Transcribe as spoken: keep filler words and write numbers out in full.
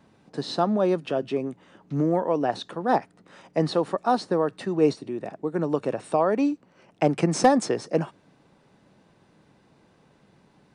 to some way of judging more or less correct. And so for us, there are two ways to do that. We're going to look at authority and consensus, and